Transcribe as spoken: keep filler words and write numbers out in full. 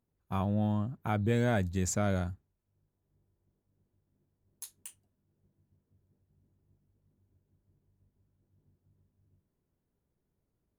àwọn abẹ́rẹ́ àjẹsára.